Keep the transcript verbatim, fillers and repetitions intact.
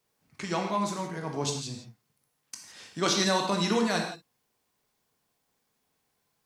그 영광스러운 교회가 무엇인지, 이것이 그냥 어떤 이론이 아니